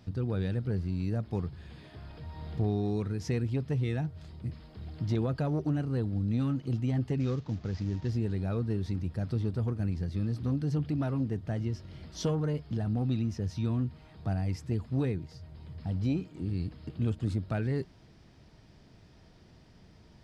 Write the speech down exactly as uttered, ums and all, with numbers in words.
El Guaviare, presidida por, por Sergio Tejeda, llevó a cabo una reunión el día anterior con presidentes y delegados de los sindicatos y otras organizaciones donde se ultimaron detalles sobre la movilización para este jueves. Allí eh, los principales